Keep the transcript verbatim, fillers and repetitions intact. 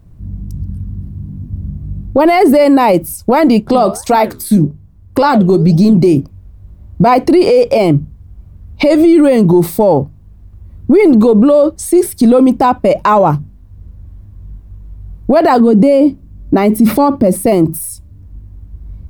wednesday night wen di clock strike two cloud go begin dey. by three a m heavy rain go fall, wind go blow six kilometers per hour, weather go dey ninety-four percent.